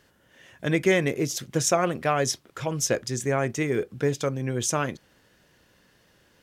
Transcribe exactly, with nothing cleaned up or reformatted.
And again, it's the silent guy's concept is the idea based on the neuroscience.